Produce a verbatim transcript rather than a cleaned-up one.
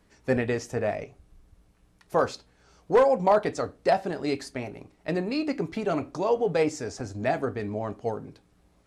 than it is today. First, world markets are definitely expanding, and the need to compete on a global basis has never been more important.